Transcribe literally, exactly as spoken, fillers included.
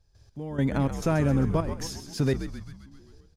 exploring outside on their bikes, so they